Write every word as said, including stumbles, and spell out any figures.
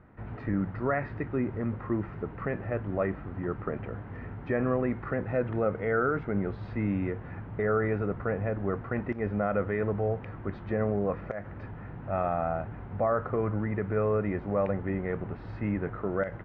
to drastically improve the printhead life of your printer. Generally, printheads will have errors when you'll see areas of the printhead where printing is not available, which generally will affect uh, barcode readability as well as being able to see the correct